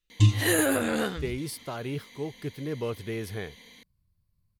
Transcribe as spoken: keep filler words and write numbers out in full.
تئیس تاریخ کو کتنے برتھ ڈیز ہیں؟